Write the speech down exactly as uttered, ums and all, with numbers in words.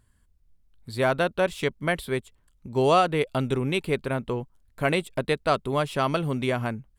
ਜ਼ਿਆਦਾਤਰ ਸ਼ਿਪਮੈਂਟਸ ਵਿੱਚ ਗੋਆ ਦੇ ਅੰਦਰੂਨੀ ਖੇਤਰਾਂ ਤੋਂ ਖਣਿਜ ਅਤੇ ਧਾਤੂਆਂ ਸ਼ਾਮਲ ਹੁੰਦੀਆਂ ਹਨ।